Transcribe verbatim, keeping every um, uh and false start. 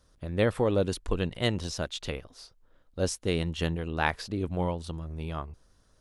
And therefore let us put an end to such tales, lest they engender laxity of morals among the young.